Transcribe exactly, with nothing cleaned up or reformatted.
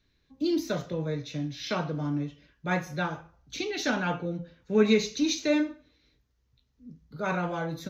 Իմ սրտով էլ չեն շատ բաներ, բայց դա չի նշանակում, որ ես ճիշտ եմ կառավարություն